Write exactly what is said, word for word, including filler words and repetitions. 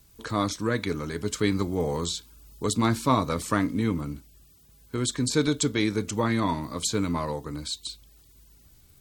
cast regularly between the wars was my father, Frank Newman, who is considered to be the doyen of cinema organists.